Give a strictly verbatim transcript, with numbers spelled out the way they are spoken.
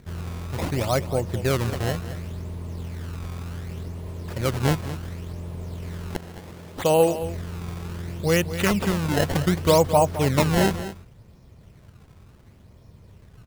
Pretty high quality buildings here. Looks good. So, we're changing the attribute profile for memory.